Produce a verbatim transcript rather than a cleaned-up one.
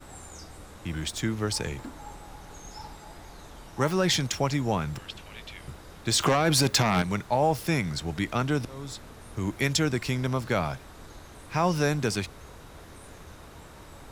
Hebrews two, verse eight. Revelation twenty-one, verse twenty-two, describes a time when all things will be under those who enter the kingdom of God. How then does a